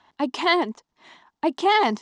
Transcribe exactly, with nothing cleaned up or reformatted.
I can't. I can't.